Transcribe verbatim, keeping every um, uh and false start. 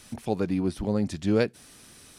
thankful that he was willing to do it.